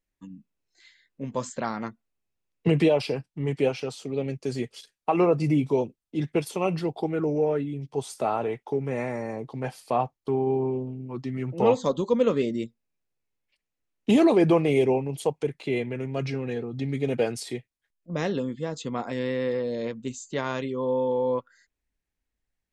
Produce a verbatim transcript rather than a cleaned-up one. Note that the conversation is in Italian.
mm, un po' strana. Mi piace, mi piace assolutamente sì. Allora ti dico, il personaggio come lo vuoi impostare? Come è, come è fatto? Dimmi un Non lo po'. so, tu come lo vedi? Io lo vedo nero, non so perché, me lo immagino nero. Dimmi che ne pensi. Bello, mi piace, ma eh, vestiario